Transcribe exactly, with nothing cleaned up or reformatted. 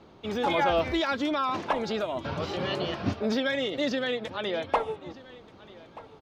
你是什么车？D R G 吗？那、啊、你们骑什么？我骑美女。你骑美女，你也骑美女，啊你们？